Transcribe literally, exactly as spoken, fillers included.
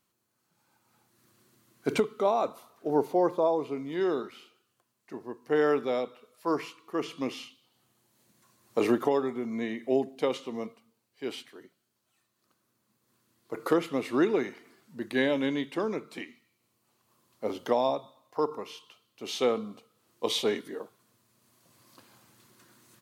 It took God over four thousand years to prepare that first Christmas as recorded in the Old Testament history. But Christmas really began in eternity as God purposed to send a Savior.